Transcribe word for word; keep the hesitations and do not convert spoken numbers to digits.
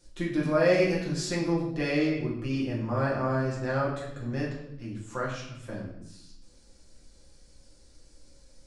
To delay it a single day would be, in my eyes, now to commit a fresh offense.